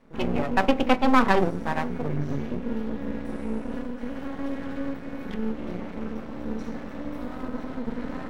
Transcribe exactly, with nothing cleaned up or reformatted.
mungkin ya, tapi tiketnya mahal lima ratus.